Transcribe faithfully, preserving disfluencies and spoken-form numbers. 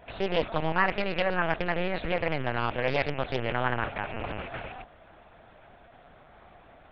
Sí, que como marquen y queden las narración de sería tremendo. No, pero ya es imposible, no van a marcar. No van a marcar.